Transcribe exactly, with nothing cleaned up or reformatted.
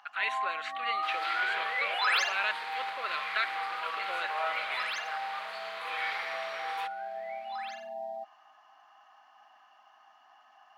Eisler Studeničov musel k tomu prehovárať, odpovedal tak, ako to len on vie.